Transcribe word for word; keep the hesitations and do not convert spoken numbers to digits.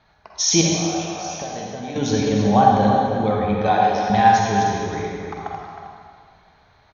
Sima studied music in London, where he got his master's degree.